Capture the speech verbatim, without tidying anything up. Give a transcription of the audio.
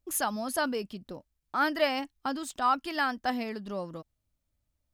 ನಂಗ್ ಸಮೋಸ ಬೇಕಿತ್ತು, ಆದ್ರೆ ಅದು ಸ್ಟಾಕಿಲ್ಲ ಅಂತ ಹೇಳುದ್ರು ಅವ್ರು.